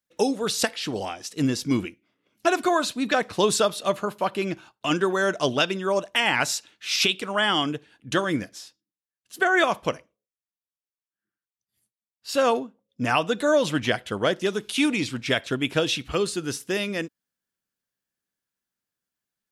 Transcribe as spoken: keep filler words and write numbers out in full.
over-sexualized in this movie. And of course, we've got close-ups of her fucking underweared eleven-year-old ass shaking around during this. It's very off-putting. So, now the girls reject her, right? The other cuties reject her because she posted this thing and